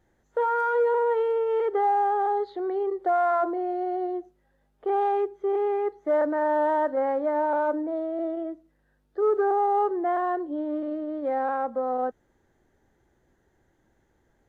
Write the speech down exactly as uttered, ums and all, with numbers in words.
Szája édes, mint a méz, két szép szeme rejám néz, tudom, nem hiába.